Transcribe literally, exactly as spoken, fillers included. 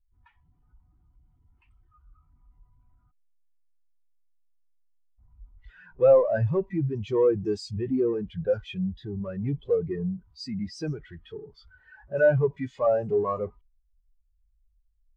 Well, I hope you've enjoyed this video introduction to my new plugin, C D Symmetry Tools, and I hope you find a lot of